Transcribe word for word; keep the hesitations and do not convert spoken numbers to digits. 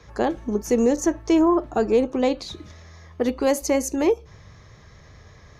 कर मुझसे मिल सकते हो। अगेन पोलाइट रिक्वेस्ट है इसमें।